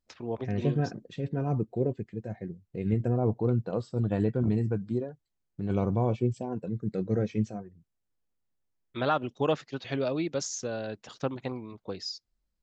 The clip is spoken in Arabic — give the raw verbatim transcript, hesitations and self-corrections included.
أربعمية انا جنيه شايف مثلا. شايف ملعب الكوره فكرتها حلوه، لان انت ملعب الكوره انت اصلا غالبا بنسبه كبيره من ال أربعة وعشرين ساعه انت ممكن تأجره عشرين ساعه منهم. ملعب الكوره فكرته حلوه قوي، بس آه، تختار مكان كويس.